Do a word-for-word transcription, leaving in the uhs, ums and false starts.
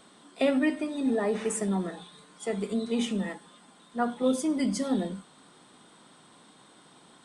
"Everything in life is a novel," said the Englishman, now closing the journal.